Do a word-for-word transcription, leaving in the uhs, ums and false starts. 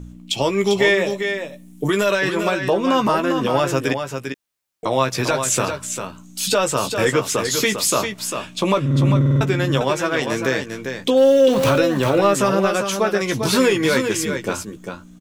전국에, 전국에 우리나라에 정말 너무나 많은 너무나 영화사들이, 영화사들이 영화 제작사, 영화 제작사 투자사, 투자사, 배급사, 배급사, 수입사, 수입사 정말 정말 되는 영화사가 있는데, 있는데 또 다른 영화사 하나가 추가되는 게 무슨 의미가 있겠습니까?